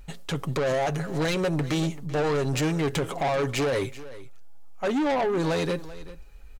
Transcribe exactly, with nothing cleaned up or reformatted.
took Brad. Raymond B. Boren Junior took R J. Are you all related?